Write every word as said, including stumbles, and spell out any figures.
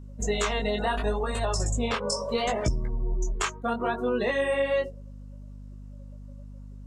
and they love the way of a king, yeah. Congratulations.